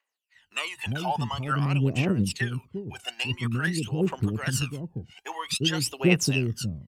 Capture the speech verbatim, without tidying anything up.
Now you can now call you can them on your auto insurance, too, too, with the Name Your Price tool from Progressive. It works just the way it sounds.